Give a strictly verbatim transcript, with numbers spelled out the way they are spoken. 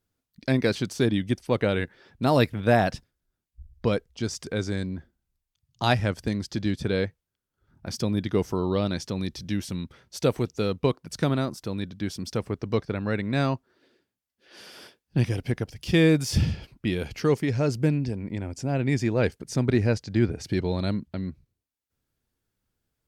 I ain't got shit to say to you. Get the fuck out of here. Not like that, but just as in, I have things to do today. I still need to go for a run. I still need to do some stuff with the book that's coming out. Still need to do some stuff with the book that I'm writing now. I got to pick up the kids, be a trophy husband, and, you know, it's not an easy life, but somebody has to do this, people, and I'm I'm